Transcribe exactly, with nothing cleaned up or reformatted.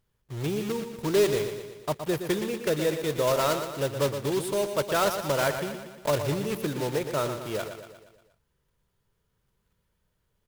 नीलू फुले ने अपने फिल्मी करियर के दौरान लगभग दो सौ पचास मराठी और हिंदी फिल्मों में काम किया।